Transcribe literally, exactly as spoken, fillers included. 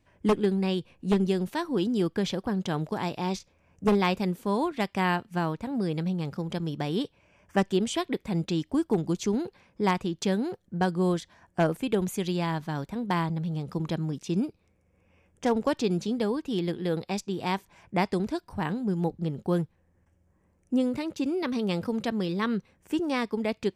Lực lượng này dần dần phá hủy nhiều cơ sở quan trọng của i ét, giành lại thành phố Raqqa vào tháng mười năm hai không một bảy và kiểm soát được thành trì cuối cùng của chúng là thị trấn Baghouz ở phía đông Syria vào tháng ba năm hai không một chín. Trong quá trình chiến đấu thì lực lượng ét đê ép đã tổn thất khoảng mười một nghìn quân. Nhưng tháng chín năm hai không một lăm, phía Nga cũng đã trực